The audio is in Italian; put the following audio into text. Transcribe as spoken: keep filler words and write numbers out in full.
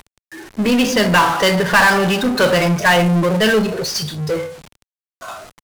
Beavis e Butt-Head faranno di tutto per entrare in un bordello di prostitute.